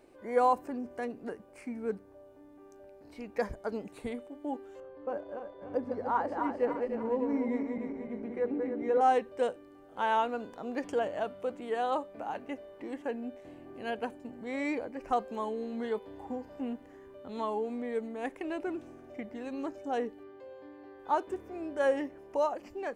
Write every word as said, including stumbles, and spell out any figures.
They often think that she would, she's just incapable, but uh, if you actually get to know me, you, you begin to realise that I am, I'm, I'm just like everybody else, but I just do things in a different way. I just have my own way of coping and my own way of mechanism to dealing with life. I've just been very fortunate